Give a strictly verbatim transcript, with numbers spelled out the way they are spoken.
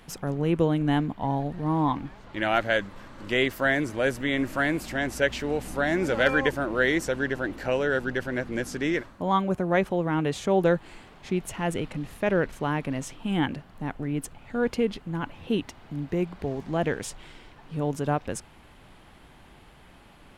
are labeling them all wrong. You know, I've had gay friends, lesbian friends, transsexual friends of every different race, every different color, every different ethnicity. Along with a rifle around his shoulder, Sheets has a Confederate flag in his hand that reads "Heritage, Not Hate" in big, bold letters. He holds it up as